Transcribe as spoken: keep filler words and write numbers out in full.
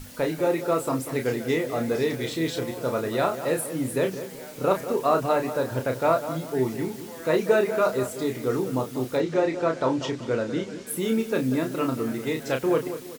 ಕೈಗಾರಿಕಾ ಸಂಸ್ಥೆಗಳಿಗೆ ಅಂದರೆ ವಿಶೇಷ ವಿತ್ತ ವಲಯ ಎಸ್ಇಝೆಡ್, ರಫ್ತು ಆಧಾರಿತ ಘಟಕ ಇಒಯು, ಕೈಗಾರಿಕಾ ಎಸ್ಟೇಟ್ಗಳು ಮತ್ತು ಕೈಗಾರಿಕಾ ಟೌನ್ಶಿಪ್ಗಳಲ್ಲಿ ಸೀಮಿತ ನಿಯಂತ್ರಣದೊಂದಿಗೆ ಚಟುವಟಿಕೆ